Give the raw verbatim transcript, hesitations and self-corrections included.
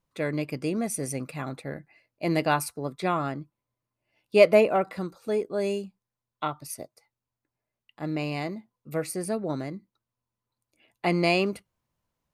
Nicodemus's encounter in the Gospel of John, yet they are completely opposite. A man versus a woman, a named